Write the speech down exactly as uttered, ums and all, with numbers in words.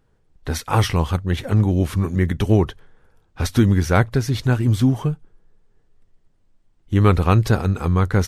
Das Arschloch hat mich angerufen und mir gedroht. Hast du ihm gesagt, dass ich nach ihm suche?« Jemand rannte an Amakas